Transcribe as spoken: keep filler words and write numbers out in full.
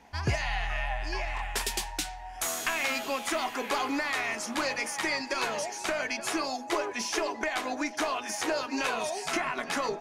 Yeah, yeah. I ain't gonna talk about nines with extendos. thirty-two with the short barrel, we call it snub nose. Calico.